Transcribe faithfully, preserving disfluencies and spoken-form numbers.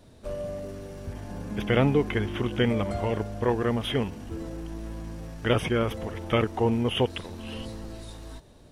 esperando que disfruten la mejor programación. Gracias por estar con nosotros.